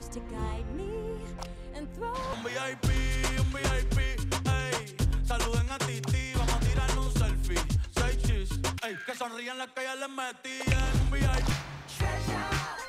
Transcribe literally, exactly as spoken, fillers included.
to guide me and throw. Un V I P, un V I P, ey. Saluden a Titi, vamos a tirarnos un selfie. Seis chis, ey. Que sonrían las que ya les metí en un V I P.